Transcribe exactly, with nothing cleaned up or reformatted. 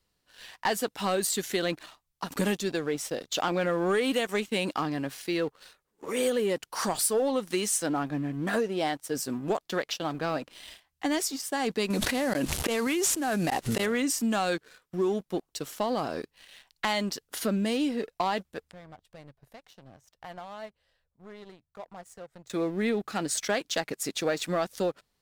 as opposed to feeling, I'm going to do the research. I'm going to read everything. I'm going to feel really across all of this and I'm going to know the answers and what direction I'm going. And as you say, being a parent, there is no map. There is no rule book to follow. And for me, I'd very much been a perfectionist, and I really got myself into a real kind of straitjacket situation where I thought,